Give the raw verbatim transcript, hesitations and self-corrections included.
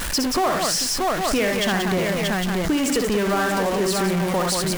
Of course, of course, Pierre chimed in. Pleased at the arrival of his reinforcements.